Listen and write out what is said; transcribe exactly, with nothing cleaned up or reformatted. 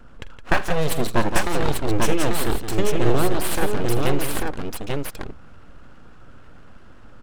Vaccinations by vaccinations by Jesus, two enormous serpents against serpents against him.